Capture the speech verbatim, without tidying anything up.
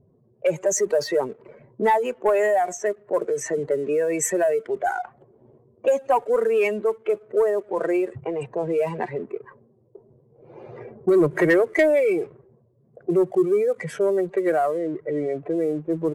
esta situación. Nadie puede darse por desentendido, dice la diputada. ¿Qué está ocurriendo? ¿Qué puede ocurrir en estos días en Argentina? Bueno, creo que lo ocurrido, que es sumamente grave, evidentemente, porque